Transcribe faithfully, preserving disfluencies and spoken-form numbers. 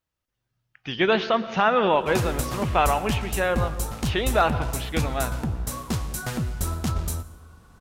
دیگه داشتم طعم واقعی زمستون رو فراموش میکردم که این برف خوشگل اومد.